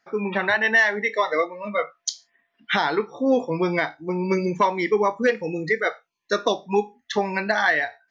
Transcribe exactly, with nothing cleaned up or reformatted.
คือมึงทำได้แน่ๆพิธีกรแต่ว่ามึงต้องแบบหาลูกคู่ของมึงอ่ะมึงมึงมึงพอมีป่ะว่าเพื่อนของมึงที่แบบจะตบมุกชงกันได้อ่ะ